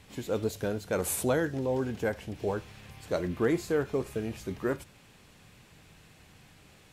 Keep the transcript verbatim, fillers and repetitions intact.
of this gun. It's got a flared and lowered ejection port. It's got a gray Cerakote finish. The grips